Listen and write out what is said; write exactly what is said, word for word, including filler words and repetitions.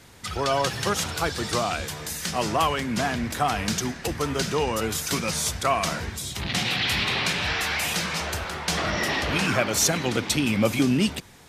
For our first hyperdrive, allowing mankind to open the doors to the stars. We have assembled a team of unique